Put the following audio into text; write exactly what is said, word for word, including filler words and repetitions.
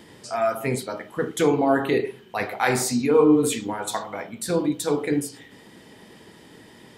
uh, things about the crypto market, like I C Os, you want to talk about utility tokens.